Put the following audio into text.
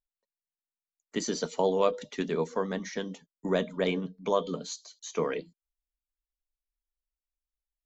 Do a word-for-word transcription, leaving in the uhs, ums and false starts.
This is a follow-up to the aforementioned Red Rain Bloodlust story.